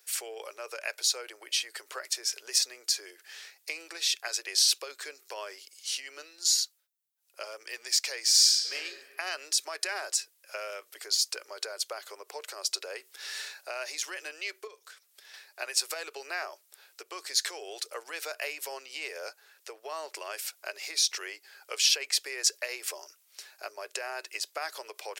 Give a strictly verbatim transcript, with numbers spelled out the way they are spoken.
for another episode in which you can practice listening to English as it is spoken by humans. Um, in this case, me and my dad, uh, because my dad's back on the podcast today. Uh, he's written a new book, and it's available now. The book is called A River Avon Year, The Wildlife and History of Shakespeare's Avon. And my dad is back on the podcast